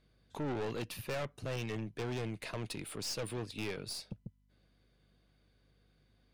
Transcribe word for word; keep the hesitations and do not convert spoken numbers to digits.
School at Fair Plain in Berrien County for several years.